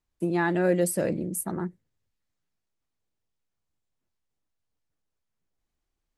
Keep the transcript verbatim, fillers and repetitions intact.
Yani öyle söyleyeyim sana.